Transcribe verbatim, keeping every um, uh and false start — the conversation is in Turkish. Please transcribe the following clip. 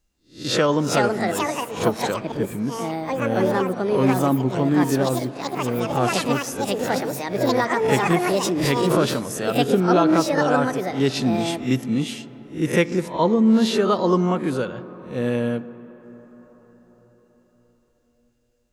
İşe alım tarafındayız. Çokça hepimiz. Ee, o yüzden bu konuyu, o yüzden bu konuyu birazcık e, tartışmak istedim. Teklif aşaması ya. Bütün mülakatlar artık geçinmiş. Teklif aşaması ya. Bütün mülakatlar artık geçinmiş, ee, bitmiş. Teklif alınmış ya da alınmak üzere. Ee,